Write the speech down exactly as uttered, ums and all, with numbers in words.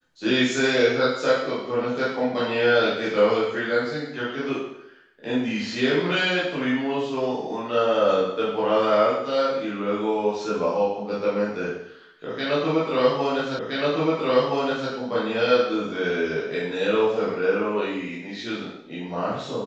Sí, sí, es exacto. Con esta compañía que trabajo de freelancing, creo que du- en diciembre tuvimos u- una temporada alta y luego se bajó completamente. Creo que no tuve trabajo en esa compañía desde enero, febrero y inicios y marzo.